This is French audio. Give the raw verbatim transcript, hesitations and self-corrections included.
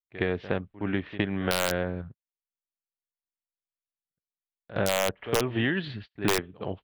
che è sempre il film euh, euh, twelve Years Slave. Donc,